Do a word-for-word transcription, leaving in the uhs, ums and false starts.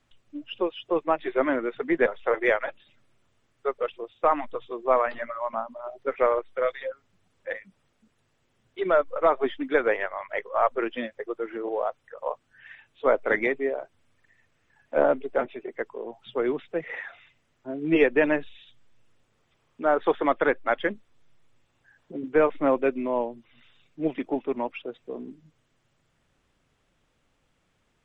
Što, što znači za mene da sam ide Australijanac, zato što samo to sozdavanje na ona na država Australije e, ima različni gledanja na nego Aborigine, nego doživljavati kao svoja tragedija. E, Britanci je kako svoj uspeh. Nije danes na sasvim tret način. Del sme od jedno multikulturno opštestvo.